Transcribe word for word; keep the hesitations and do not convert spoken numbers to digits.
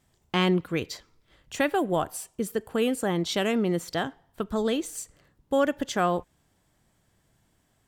and grit. Trevor Watts is the Queensland Shadow Minister for Police, Border Patrol